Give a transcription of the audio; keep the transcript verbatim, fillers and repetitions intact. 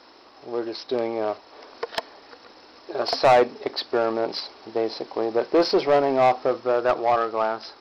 We're just doing a, a side experiments basically, but this is running off of uh, that water glass.